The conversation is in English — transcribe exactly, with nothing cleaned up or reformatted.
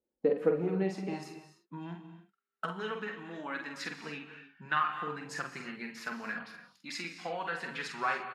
That forgiveness is a little bit more than simply not holding something against someone else. You see, Paul doesn't just write